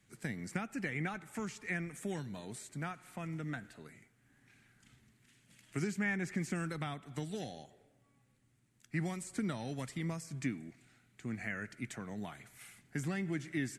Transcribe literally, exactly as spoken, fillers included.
things. Not today, not first and foremost, not fundamentally. For this man is concerned about the law. He wants to know what he must do to inherit eternal life. His language is